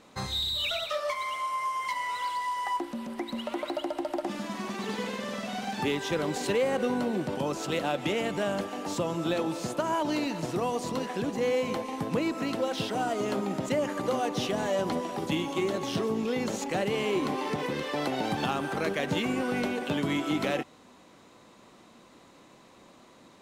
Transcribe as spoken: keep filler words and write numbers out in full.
Вечером в среду после обеда сон для усталых взрослых людей. Мы приглашаем тех, кто отчаян, в дикие джунгли скорей. Там крокодилы, львы и горы.